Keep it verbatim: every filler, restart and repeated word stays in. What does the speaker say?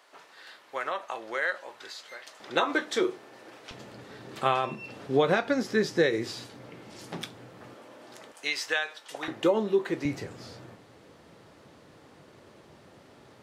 We're not aware of the strength. Number two, um, what happens these days is that we don't look at details.